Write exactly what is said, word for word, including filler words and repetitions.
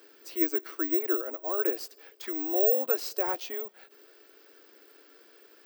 He is a creator, an artist, to mold a statue